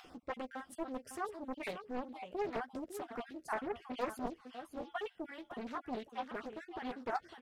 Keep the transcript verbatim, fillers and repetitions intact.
पिकांचे नुकसान होऊ नये म्हणून दूध संकलन चालू ठेवल्यास मुंबई पुणे कोल्हापूर या नागरिकांपर्यंत